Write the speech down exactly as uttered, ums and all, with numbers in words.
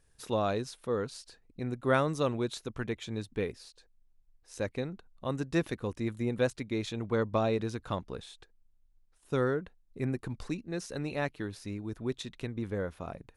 lies, first, in the grounds on which the prediction is based. Second, on the difficulty of the investigation whereby it is accomplished. Third, in the completeness and the accuracy with which it can be verified.